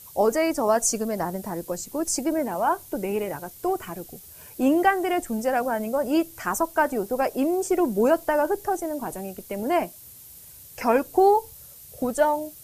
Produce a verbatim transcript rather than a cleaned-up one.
어제의 저와 지금의 나는 다를 것이고 지금의 나와 또 내일의 나가 또 다르고 인간들의 존재라고 하는 건 이 다섯 가지 요소가 임시로 모였다가 흩어지는 과정이기 때문에 결코 고정